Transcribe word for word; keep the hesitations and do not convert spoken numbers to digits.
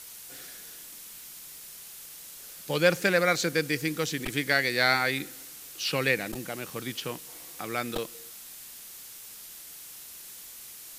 Poder celebrar setenta y cinco significa que ya hay solera, nunca mejor dicho, hablando